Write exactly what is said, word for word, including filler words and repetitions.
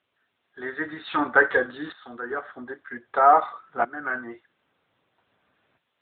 Les éditions d'Acadie sont d'ailleurs fondées plus tard la même année.